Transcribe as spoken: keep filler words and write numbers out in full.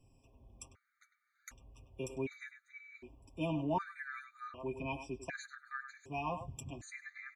If we M one, we can actually test our cartridge valve and see the